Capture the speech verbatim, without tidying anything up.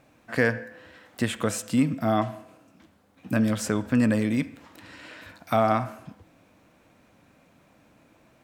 těžkosti a neměl se úplně nejlíp. A